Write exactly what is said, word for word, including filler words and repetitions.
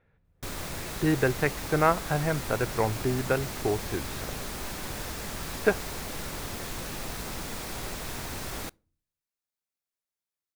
Bibeltexterna är hämtade från Bibel tvåtusen. Stött!